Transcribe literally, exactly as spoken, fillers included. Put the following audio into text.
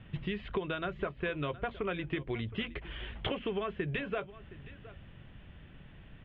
La justice condamna certaines personnalités politiques. Trop souvent, c'est désaccord